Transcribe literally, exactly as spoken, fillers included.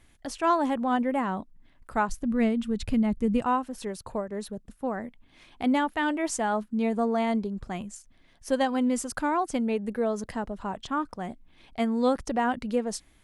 Estralla had wandered out, crossed the bridge which connected the officers' quarters with the fort, and now found herself near the landing place, so that when Missus Carleton made the girls a cup of hot chocolate and looked about to give us